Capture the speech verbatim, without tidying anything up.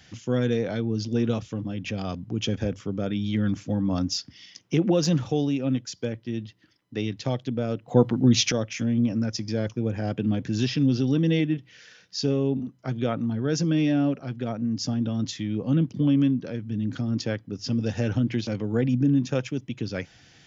Friday, I was laid off from my job, which I've had for about a year and four months. It wasn't wholly unexpected. They had talked about corporate restructuring, and that's exactly what happened. My position was eliminated. So I've gotten my resume out. I've gotten signed on to unemployment. I've been in contact with some of the headhunters I've already been in touch with because I